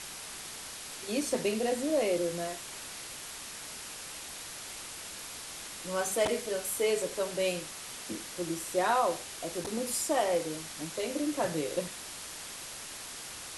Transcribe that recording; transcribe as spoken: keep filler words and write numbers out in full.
Isso é bem brasileiro, né? Numa série francesa também, policial, é tudo muito sério, não tem brincadeira.